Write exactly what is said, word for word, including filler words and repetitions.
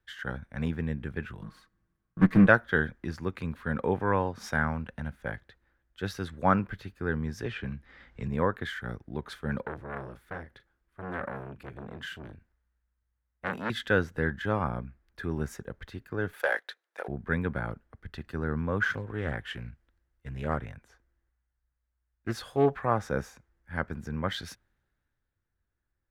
orchestra, and even individuals. The conductor is looking for an overall sound and effect, just as one particular musician in the orchestra looks for an overall effect from their own given instrument. And each does their job to elicit a particular effect that will bring about a particular emotional reaction in the audience. This whole process happens in much the